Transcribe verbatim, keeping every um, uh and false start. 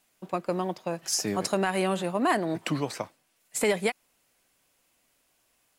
un point commun entre, entre Marie-Ange et Roman. On... Toujours ça. C'est-à-dire qu'il y a